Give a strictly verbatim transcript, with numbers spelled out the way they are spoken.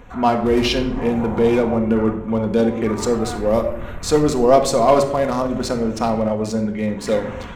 migration in the beta when they were when the dedicated servers were up. Servers were up, so I was playing one hundred percent of the time when I was in the game. So